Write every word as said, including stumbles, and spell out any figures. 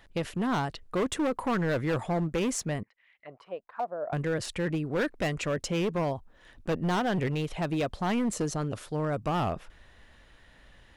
If not, go to a corner of your home basement and take cover under a sturdy workbench or table, but not underneath heavy appliances on the floor above.